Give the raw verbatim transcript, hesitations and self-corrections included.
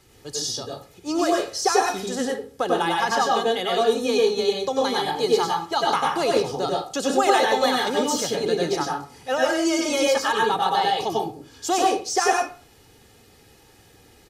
而支持的，因为虾皮就是本来它是要跟 L E D A 东南亚电商要打对头的，就是未来东南亚很有潜力的电商。L E D A 是阿里巴巴在控股，所以虾